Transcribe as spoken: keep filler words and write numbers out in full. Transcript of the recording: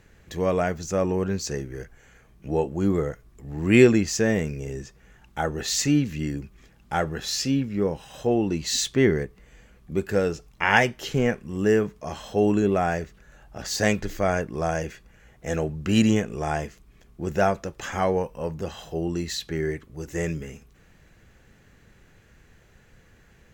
to our life as our Lord and Savior, what we were really saying is, I receive you, I receive your Holy Spirit, because I can't live a holy life, a sanctified life, an obedient life without the power of the Holy Spirit within me.